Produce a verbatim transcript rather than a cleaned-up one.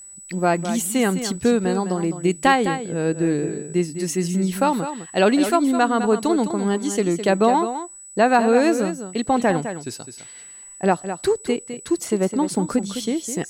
On va glisser un petit peu maintenant dans les détails euh, de, de, de ces uniformes. Alors, l'uniforme du marin breton, donc, comme on a dit, c'est le caban, la vareuse et le pantalon. C'est ça. C'est ça. Alors, Alors tout est, toutes ces vêtements sont codifiés, c'est